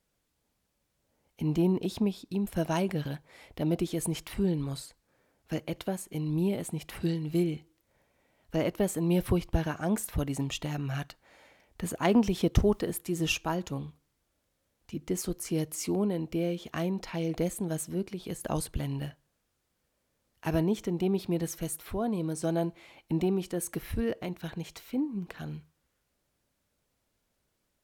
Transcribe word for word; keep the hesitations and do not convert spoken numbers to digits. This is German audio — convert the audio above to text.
in denen ich mich ihm verweigere, damit ich es nicht fühlen muss, weil etwas in mir es nicht fühlen will, weil etwas in mir furchtbare Angst vor diesem Sterben hat. Das eigentliche Tote ist diese Spaltung, die Dissoziation, in der ich einen Teil dessen, was wirklich ist, ausblende. Aber nicht, indem ich mir das fest vornehme, sondern indem ich das Gefühl einfach nicht finden kann.